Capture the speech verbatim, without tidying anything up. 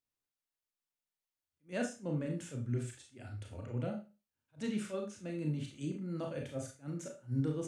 Im ersten Moment verblüfft die Antwort, oder? Hatte die Volksmenge nicht eben noch etwas ganz anderes